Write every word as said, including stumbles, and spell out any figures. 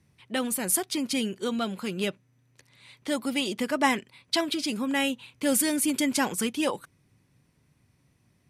đồng sản xuất chương trình Ươm mầm khởi nghiệp. Thưa quý vị, thưa các bạn, trong chương trình hôm nay, Thiều Dương xin trân trọng giới thiệu